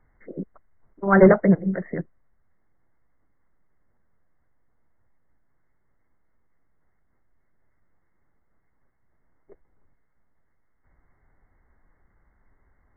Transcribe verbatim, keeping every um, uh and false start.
no vale la pena la inversión.